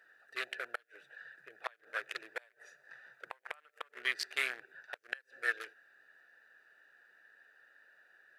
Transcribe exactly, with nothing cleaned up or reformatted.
the interim measures being piloted by Killybegs. The Buckrannon Flood Relief Scheme has been estimated